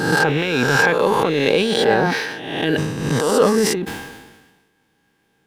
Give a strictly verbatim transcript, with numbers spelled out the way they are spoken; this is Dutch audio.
gaat mee, dan ga ik ook gewoon in mijn eentje. En dat is ook een tip.